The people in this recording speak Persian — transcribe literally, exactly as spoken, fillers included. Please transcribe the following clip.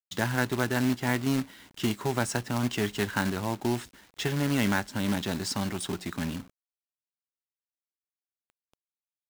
ده رد و بدل می‌کردیم، کیکو وسط آن کرکر خنده ها گفت چرا نمیای متن‌های مجلسان رو صوتی کنیم؟